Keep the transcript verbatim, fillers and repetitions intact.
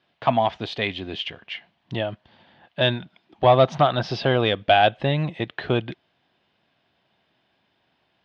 come off the stage of this church. Yeah. And while that's not necessarily a bad thing, it could